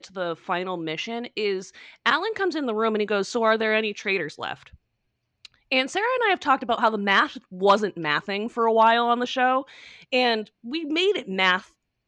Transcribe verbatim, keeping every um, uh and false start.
to the final mission is Alan comes in the room and he goes, so are there any traitors left? And Sarah and I have talked about how the math wasn't mathing for a while on the show, and we made it math